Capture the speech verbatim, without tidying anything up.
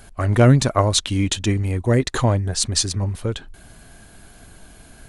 I'm going to ask you to do me a great kindness, Missus Mumford.